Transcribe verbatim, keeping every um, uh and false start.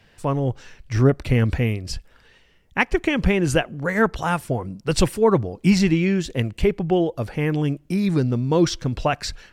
funnel drip campaigns. ActiveCampaign is that rare platform that's affordable, easy to use, and capable of handling even the most complex